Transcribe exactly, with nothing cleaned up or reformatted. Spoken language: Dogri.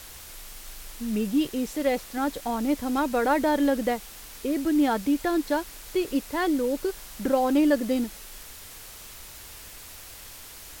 मिगी इस रेस्तरां च औने थमां बड़ा डर लगदा ऐ। एह् बुनियादी ढांचा ते इत्थै लोक डरौने लगदे न।